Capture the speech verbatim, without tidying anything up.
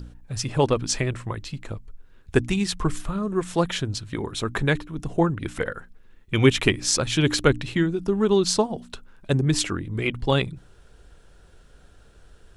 as he held up his hand for my teacup, that these profound reflections of yours are connected with the Hornby affair, in which case I should expect to hear that the riddle is solved and the mystery made plain.